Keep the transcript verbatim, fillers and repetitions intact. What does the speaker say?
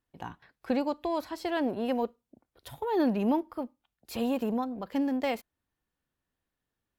그리고 또 사실은 이게 뭐 처음에는 리먼급 제이의 리먼 막 했는데